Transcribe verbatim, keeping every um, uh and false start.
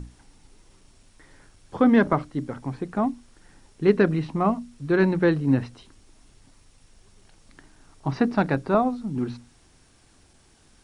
Première partie par conséquent, l'établissement de la nouvelle dynastie. En sept cent quatorze, nous le